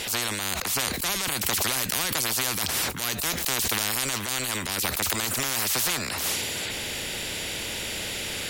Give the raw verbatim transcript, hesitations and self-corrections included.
silmää. Se kaverit, koska lähit aikaisin sieltä, vai tyttöystävä ja hänen vanhempansa, koska menit myöhässä sinne?